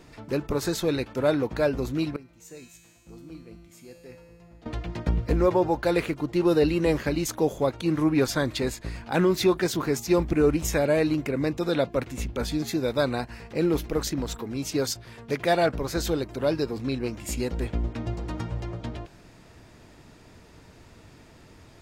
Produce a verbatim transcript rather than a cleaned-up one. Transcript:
del proceso electoral local dos mil veintiséis dos mil veintisiete. El nuevo vocal ejecutivo del I N E en Jalisco, Joaquín Rubio Sánchez, anunció que su gestión priorizará el incremento de la participación ciudadana en los próximos comicios de cara al proceso electoral de dos mil veintisiete.